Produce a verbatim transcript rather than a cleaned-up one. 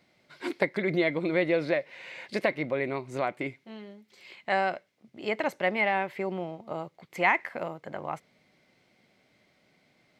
tak ľudí, ako on vedel, že, že takí boli, no, zlatí. Mm. Uh, je teraz premiéra filmu uh, Kuciak, uh, teda vlastne